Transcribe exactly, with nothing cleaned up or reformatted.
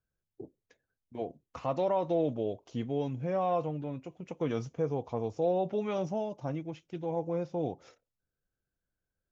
뭐 가더라도 뭐 기본 회화 정도는 조금 조금 연습해서 가서 써보면서 다니고 싶기도 하고 해서